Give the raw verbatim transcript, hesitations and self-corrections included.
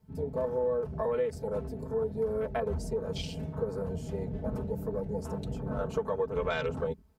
Ahol, ahol észrevettük, hogy elég széles közönség nem tudja fogadni ezt a kicsit. Nem sokan voltak a városban.